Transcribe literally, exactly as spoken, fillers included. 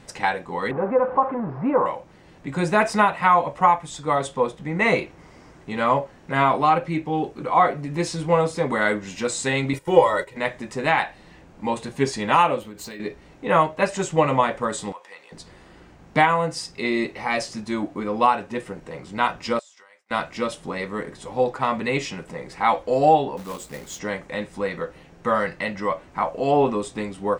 category, they'll get a fucking zero. Because that's not how a proper cigar is supposed to be made. You know? Now, a lot of people are, this is one of those things where I was just saying before, connected to that, most aficionados would say that, you know, that's just one of my personal opinions. Balance, it has to do with a lot of different things, not just strength, not just flavor. It's a whole combination of things. How all of those things, strength and flavor, burn and draw, how all of those things work